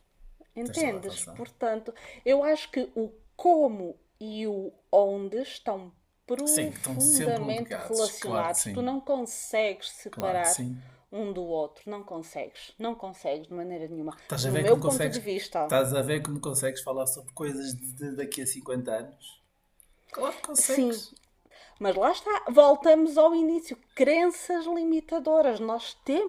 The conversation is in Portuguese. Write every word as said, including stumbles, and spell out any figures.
Tens toda a Entendes? razão. Portanto, eu acho que o como e o onde estão Sim, estão sempre profundamente ligados. Claro que relacionados. Tu sim. não consegues Claro que separar sim. um do outro. Não consegues. Não consegues de maneira nenhuma. Estás a No ver meu como ponto de consegues, vista. estás a ver como consegues falar sobre coisas de, de daqui a cinquenta anos? Claro que Sim, consegues. mas lá está. Voltamos ao início. Crenças limitadoras. Nós temos